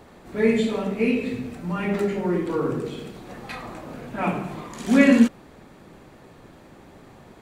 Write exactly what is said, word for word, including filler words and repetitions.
based on eight migratory birds. Now, when